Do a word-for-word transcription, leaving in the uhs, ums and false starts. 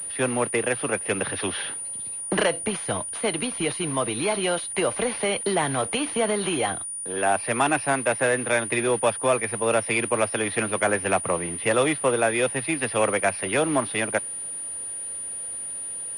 Muerte y resurrección de Jesús. Redpiso, Servicios Inmobiliarios, te ofrece la noticia del día. La Semana Santa se adentra en el triduo pascual que se podrá seguir por las televisiones locales de la provincia. El obispo de la diócesis de Segorbe-Castellón, Monseñor